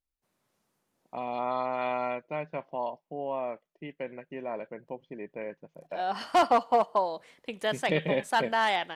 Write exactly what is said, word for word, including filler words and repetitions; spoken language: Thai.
อ่าถ้าเฉพาะพวกที่เป็นนักกีฬาหรือเป็นพวกชีลีเดอร์จะใส่ เอ ได้ อ ถึงจะใส่กระโปรงสั้นได้อะนะ